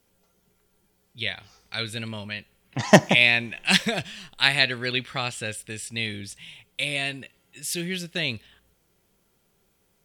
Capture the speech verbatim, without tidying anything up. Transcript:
Yeah, I was in a moment. And I had to really process this news. And so here's the thing.